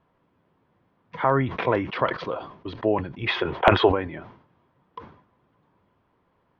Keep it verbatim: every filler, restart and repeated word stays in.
Harry Clay Trexler was born in Easton, Pennsylvania.